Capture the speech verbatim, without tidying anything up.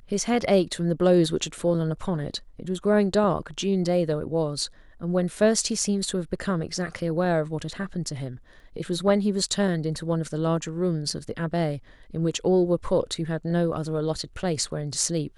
His head ached from the blows which had fallen upon it. It was growing dark, June day though it was, and when first he seems to have become exactly aware of what had happened to him, it was when he was turned into one of the larger rooms of the Abbaye, in which all were put who had no other allotted place wherein to sleep.